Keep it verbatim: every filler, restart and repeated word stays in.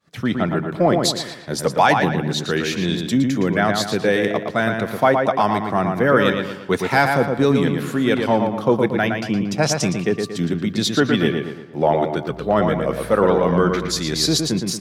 three hundred points, as the Biden administration is due to announce today a plan to fight the Omicron variant with half a billion free-at-home COVID nineteen testing kits due to be distributed, along with the deployment of federal emergency assistance